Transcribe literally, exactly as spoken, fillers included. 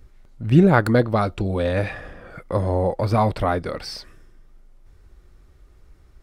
Világ megváltó-e az Outriders?